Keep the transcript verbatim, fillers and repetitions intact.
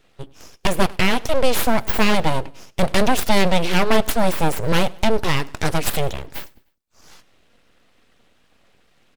is that I can be short-sighted in understanding how my choices might impact other students.